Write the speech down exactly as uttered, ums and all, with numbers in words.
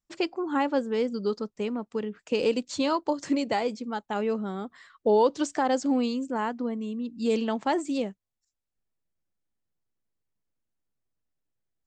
fiquei com raiva às vezes do doutor Tema, porque ele tinha a oportunidade de matar o Johan, outros caras ruins lá do anime, e ele não fazia.